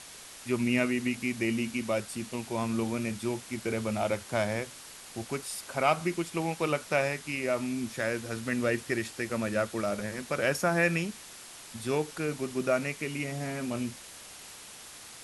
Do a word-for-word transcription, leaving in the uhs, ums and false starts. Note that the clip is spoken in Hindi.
जो मियाँ बीबी की डेली की बातचीतों को हम लोगों ने जोक की तरह बना रखा है, वो कुछ खराब भी कुछ लोगों को लगता है कि हम शायद हस्बैंड वाइफ के रिश्ते का मजाक उड़ा रहे हैं, पर ऐसा है नहीं। जोक गुदगुदाने के लिए हैं, मन